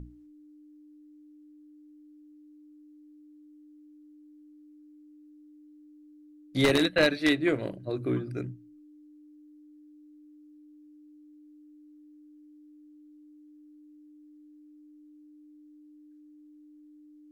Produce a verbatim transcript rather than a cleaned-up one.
Yereli tercih ediyor mu halk o yüzden?